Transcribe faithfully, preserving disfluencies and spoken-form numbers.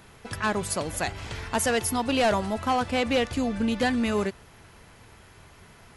კარუსელზე. ასევე ცნობილია, რომ მოქალაქეები ერთი უბნიდან მეორე